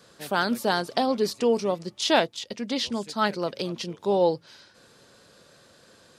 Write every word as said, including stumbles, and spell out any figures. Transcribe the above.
France as eldest daughter of the Church, a traditional title of ancient Gaul.